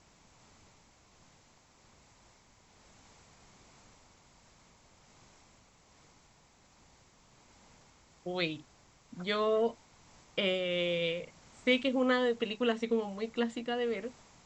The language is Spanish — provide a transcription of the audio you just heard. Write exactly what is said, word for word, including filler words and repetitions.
Uy, yo eh, sé que es una de- película así como muy clásica de ver,